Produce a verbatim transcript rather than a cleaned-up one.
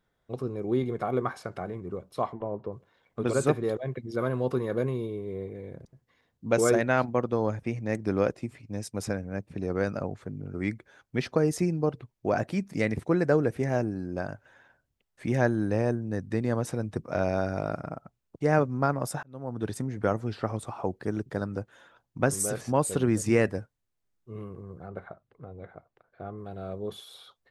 المواطن النرويجي متعلم احسن تعليم دلوقتي، صح ولا غلطان؟ لو اتولدت في بالظبط. اليابان كان زمان المواطن الياباني بس اي نعم، كويس. برضه هو في هناك دلوقتي في ناس مثلا هناك في اليابان او في النرويج مش كويسين برضه، واكيد يعني في كل دولة فيها ال... فيها اللي هي ان الدنيا مثلا تبقى فيها بمعنى اصح ان هم مدرسين مش بيعرفوا يشرحوا صح وكل الكلام ده، بس في بس مصر ال... بزيادة. م- م- عندك حق، عندك حق. يا عم انا بص،